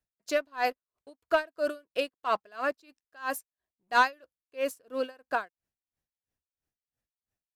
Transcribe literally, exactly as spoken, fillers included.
चे भायर, उपकार करून एक पापलांवाची कास डायोउ केंस रोलर काड.